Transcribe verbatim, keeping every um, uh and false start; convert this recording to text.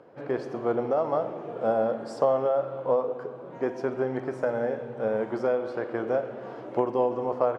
Geçti bölümde ama e, sonra o geçirdiğim iki seneyi e, güzel bir şekilde burada olduğumu fark